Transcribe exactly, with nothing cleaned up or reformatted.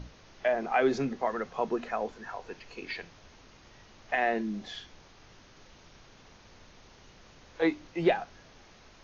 and I was in the Department of Public Health and Health Education. And, uh, yeah,